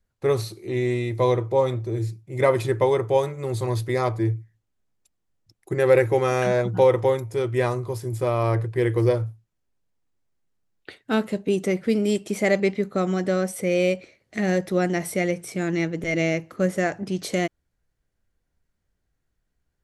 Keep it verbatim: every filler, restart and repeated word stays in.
Però s- i PowerPoint, i grafici dei PowerPoint non sono spiegati. Quindi avere come un PowerPoint bianco senza capire cos'è. Ho capito, e quindi ti sarebbe più comodo se, ehm, tu andassi a lezione a vedere cosa dice